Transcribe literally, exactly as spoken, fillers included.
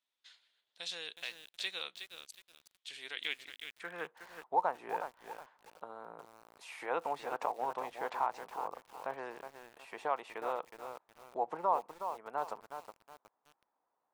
但是哎，这个这个这个就是有点幼稚，就是我感觉，嗯、呃，学的东西和找工作东西确实差挺多的。但是学校里学的，我不知道你们那怎么那怎么。